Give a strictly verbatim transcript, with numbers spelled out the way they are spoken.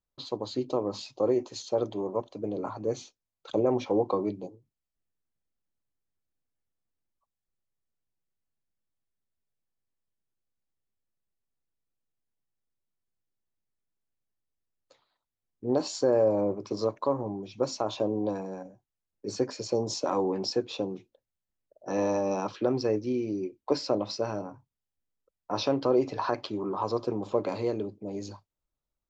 قصة بسيطة بس طريقة السرد والربط بين الأحداث تخليها مشوقة جدا. الناس آه، بتتذكرهم مش بس عشان سيكس سنس أو انسبشن. أفلام زي دي القصة نفسها، عشان طريقة الحكي واللحظات المفاجئة هي اللي بتميزها.